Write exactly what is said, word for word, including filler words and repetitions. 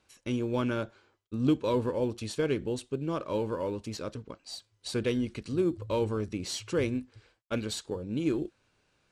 and you want to loop over all of these variables, but not over all of these other ones. So then you could loop over the string underscore new,